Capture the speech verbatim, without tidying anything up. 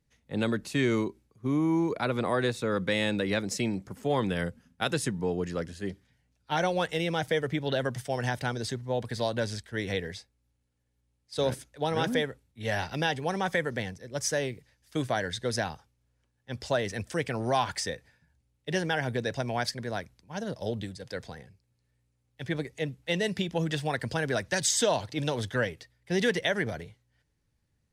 And number two, who out of an artist or a band that you haven't seen perform there at the Super Bowl would you like to see? I don't want any of my favorite people to ever perform at halftime of the Super Bowl because all it does is create haters. So right. if one of really? my favorite, yeah, imagine one of my favorite bands, let's say Foo Fighters goes out and plays and freaking rocks it. It doesn't matter how good they play. My wife's going to be like, why are those old dudes up there playing? And people, and, and then people who just want to complain will be like, that sucked, even though it was great. Because they do it to everybody.